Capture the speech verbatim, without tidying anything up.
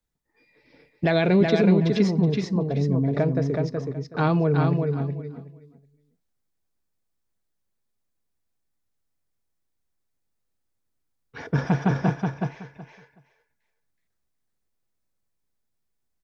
Le agarré muchísimo, muchísimo, muchísimo cariño. Me encanta ese disco. Amo el amo el Madrid.